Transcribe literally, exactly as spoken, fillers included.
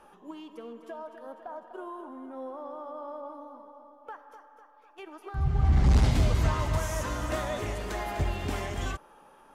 We don't talk about Bruno, but it was my wedding.